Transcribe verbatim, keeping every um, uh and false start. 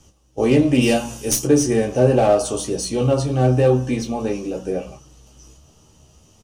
Hoy en día es presidenta de la Asociación Nacional de Autismo de Inglaterra.